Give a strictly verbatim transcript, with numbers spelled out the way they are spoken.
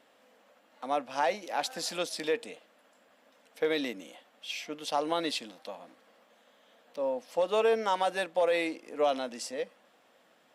আমার ভাই আসতেছিল সিলেটে ফ্যামিলি নিয়ে, শুধু সালমানই ছিল তখন। তো ফজরের নামাজের পরেই রওনা দিছে।